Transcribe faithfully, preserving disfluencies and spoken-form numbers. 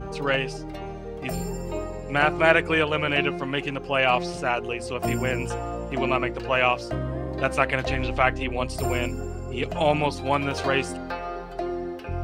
race. He's mathematically eliminated from making the playoffs, sadly. So if he wins, he will not make the playoffs. That's not going to change the fact he wants to win. He almost won this race